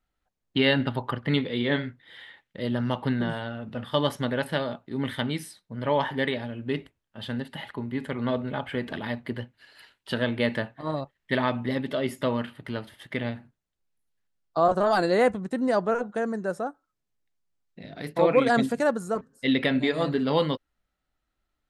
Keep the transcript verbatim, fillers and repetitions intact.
يا انت فكرتني بايام لما كنا بنخلص مدرسة يوم الخميس ونروح جري على البيت عشان نفتح الكمبيوتر ونقعد نلعب شوية ألعاب كده. تشغل جاتا، اه تلعب لعبة ايس تاور، فاكر لو تفتكرها؟ اه طبعا اللي هي بتبني ابراج وكلام من ده صح. ايس هو تاور برج اللي انا مش كان فاكرها بالظبط اللي كان يعني. بيقعد اللي هو النط.